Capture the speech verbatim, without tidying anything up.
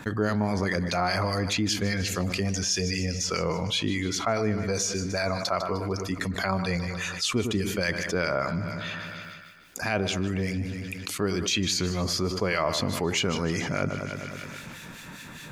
Her grandma's like a diehard Chiefs fan. Is from Kansas City, and so she was highly invested in that. On top of with the compounding Swiftie effect, um, had us rooting for the Chiefs through most of the playoffs. Unfortunately. Uh,